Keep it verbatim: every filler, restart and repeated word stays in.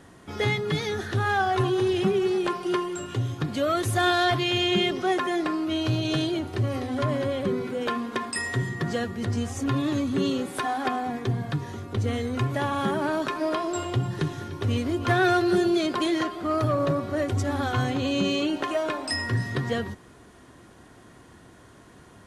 जब जिस्म ही सारा जलता हो, फिर दामन दिल को बचाए क्या जब